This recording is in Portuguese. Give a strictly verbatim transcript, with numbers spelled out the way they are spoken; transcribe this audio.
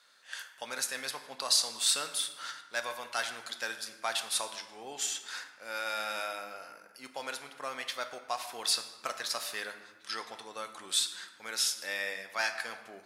O Palmeiras tem a mesma pontuação do Santos, leva vantagem no critério de desempate no saldo de gols, uh, e o Palmeiras muito provavelmente vai poupar força para terça-feira, para o jogo contra o Godoy Cruz. O Palmeiras é, vai a campo